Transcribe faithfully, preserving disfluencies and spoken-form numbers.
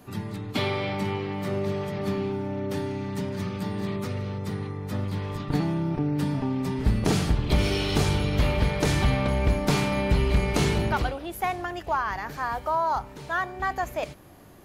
กลับมาดูที่เส้นบ้างดีกว่านะคะก็น่าจะเสร็จ